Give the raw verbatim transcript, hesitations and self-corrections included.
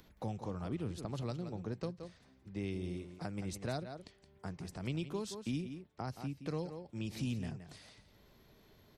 con coronavirus. Estamos hablando en concreto de administrar antihistamínicos y acitromicina.